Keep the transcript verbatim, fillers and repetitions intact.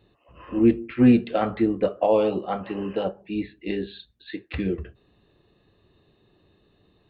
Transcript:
Retreat until the oil, until the peace is secured.